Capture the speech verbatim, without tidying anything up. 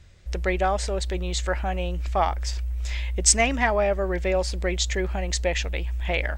The breed also has been used for hunting fox. Its name, however, reveals the breed's true hunting specialty, hare.